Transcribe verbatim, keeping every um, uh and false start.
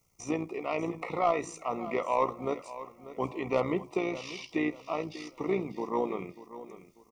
sind in einem Kreis angeordnet und in der Mitte steht ein Springbrunnen.